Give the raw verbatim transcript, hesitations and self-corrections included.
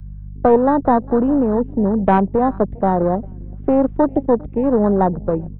ਪਹਿਲਾਂ ਤਾਂ ਕੁੜੀ ਨੇ ਉਸ ਨੂੰ ਡਾਂਟਿਆ ਫਟਕਾਰਿਆ, ਫਿਰ ਫੁੱਟ ਫੁੱਟ ਕੇ ਰੋਣ ਲੱਗ ਪਈ।